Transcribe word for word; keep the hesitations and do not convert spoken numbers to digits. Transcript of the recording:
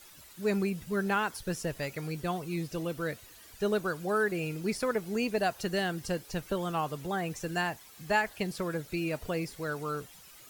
when we, we're not specific and we don't use deliberate deliberate wording, we sort of leave it up to them to, to fill in all the blanks. And that, that can sort of be a place where we're